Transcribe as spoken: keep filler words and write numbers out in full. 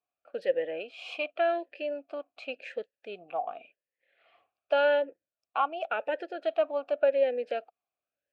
খুঁজে বেড়াই, সেটাও কিন্তু ঠিক সত্যি নয়। তা আমি আপাতত যেটা বলতে পারি, আমি যা